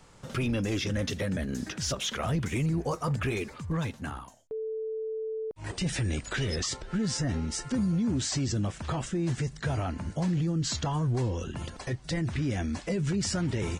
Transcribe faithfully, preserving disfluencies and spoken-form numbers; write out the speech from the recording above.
Premium Asian Entertainment. Subscribe, renew or upgrade right now. Tiffany Crisp presents the new season of Coffee with Karan only on Star World at ten p m every Sunday.